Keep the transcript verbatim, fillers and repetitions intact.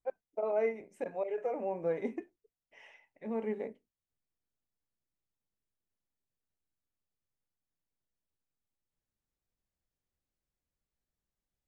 Todo ahí, se muere todo el mundo ahí. Es horrible.